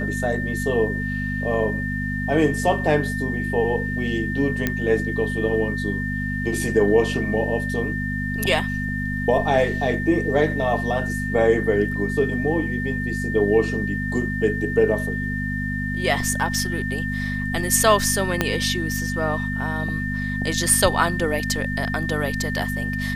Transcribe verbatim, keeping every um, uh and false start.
beside me. So, um, I mean, sometimes too, before we do drink less because we don't want to visit the washroom more often. Yeah. But I, I think right now Atlanta is very, very good. So the more you even visit the washroom, the good, the better for you. Yes, absolutely. And it solves so many issues as well. Um, it's just so underrated, uh, underrated, I think.